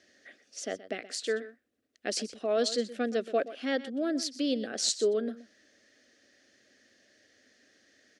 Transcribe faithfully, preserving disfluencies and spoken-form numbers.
said Baxter, as he paused in front of what had once been a stone.